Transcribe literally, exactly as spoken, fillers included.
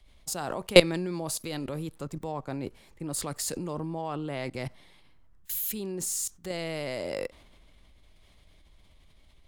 så här, okej, okay, men nu måste vi ändå hitta tillbaka till något slags normalläge. Finns det